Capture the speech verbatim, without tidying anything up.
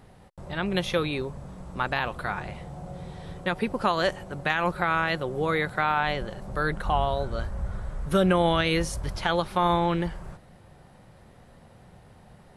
and I'm going to show you my battle cry. Now, people call it the battle cry, the warrior cry, the bird call, the the noise, the telephone.